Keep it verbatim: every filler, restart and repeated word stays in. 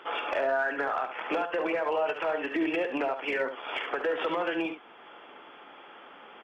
And uh, not that we have a lot of time to do knitting up here, but there's some other neat